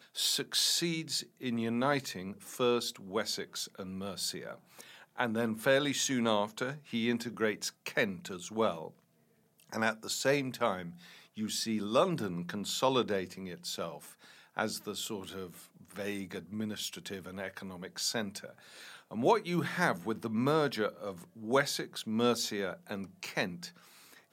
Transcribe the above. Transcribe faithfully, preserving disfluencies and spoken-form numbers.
succeeds in uniting first Wessex and Mercia. And then fairly soon after, he integrates Kent as well. And at the same time, you see London consolidating itself as the sort of vague administrative and economic centre. And what you have with the merger of Wessex, Mercia, and Kent